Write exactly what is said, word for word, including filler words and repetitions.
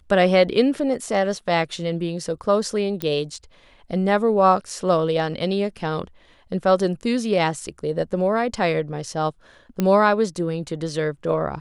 But I had infinite satisfaction in being so closely engaged, and never walked slowly on any account, and felt enthusiastically that the more I tired myself, the more I was doing to deserve Dora.